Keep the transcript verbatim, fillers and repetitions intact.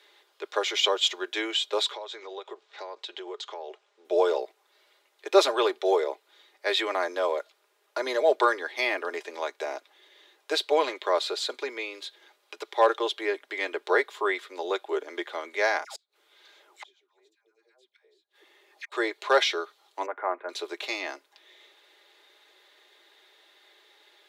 The pressure starts to reduce, thus causing the liquid propellant to do what's called boil. It doesn't really boil, as you and I know it. I mean, it won't burn your hand or anything like that. This boiling process simply means that the particles be, begin to break free from the liquid and become gas, and create pressure on the contents of the can.